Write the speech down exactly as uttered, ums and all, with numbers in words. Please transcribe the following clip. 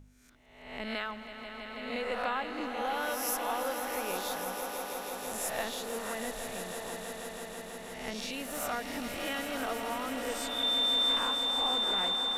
And now, may the God who loves all of creation, especially when it's painful, and Jesus, our companion along this path called life,